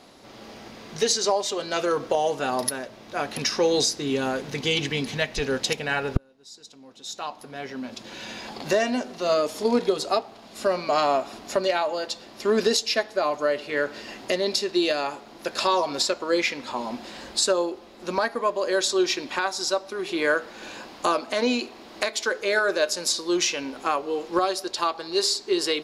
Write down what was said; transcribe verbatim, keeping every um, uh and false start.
This is also another ball valve that uh, controls the, uh, the gauge being connected or taken out of the, the system, or to stop the measurement. Then the fluid goes up from, uh, from the outlet through this check valve right here and into the, uh, the column, the separation column. So the microbubble air solution passes up through here. Um, any extra air that's in solution uh, will rise to the top, and this is a